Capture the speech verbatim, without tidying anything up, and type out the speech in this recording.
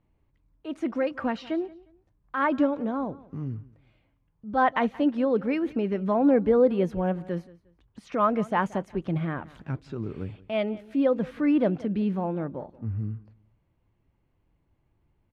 It's a great question. I don't know. Mm. But I think you'll agree with me that vulnerability is one of the strongest assets we can have. Absolutely. And feel the freedom to be vulnerable. Mm-hmm.